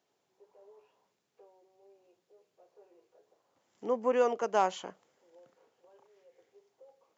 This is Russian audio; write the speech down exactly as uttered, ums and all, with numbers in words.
ну буренка даша